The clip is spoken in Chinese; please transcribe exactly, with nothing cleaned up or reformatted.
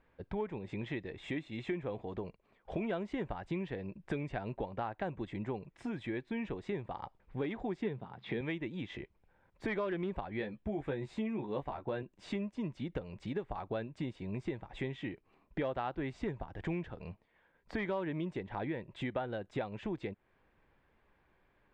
多种形式的学习宣传活动，弘扬宪法精神，增强广大干部群众自觉遵守宪法、维护宪法权威的意识。最高人民法院部分新入额法官、新晋级等级的法官进行宪法宣誓，表达对宪法的忠诚。最高人民检察院举办了讲述检